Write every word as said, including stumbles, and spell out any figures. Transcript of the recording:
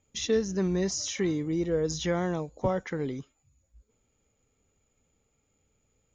Publishes the Mystery Readers Journal quarterly.